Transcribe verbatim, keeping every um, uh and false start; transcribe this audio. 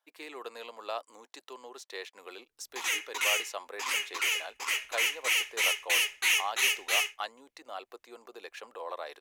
അമേരിക്കയിലുടനീളമുള്ള നൂറ്റി തൊണ്ണൂറ് സ്റ്റേഷനുകളിൽ സ്പെഷ്യൽ പരിപാടി സംപ്രേഷണം ചെയ്തതിനാൽ കഴിഞ്ഞ വർഷത്തെ റെക്കോർഡ് ആകെ തുക അഞ്ഞൂറ്റി നാൽപ്പത്തിയൊൻപത് ലക്ഷം ഡോളറായിരുന്നു.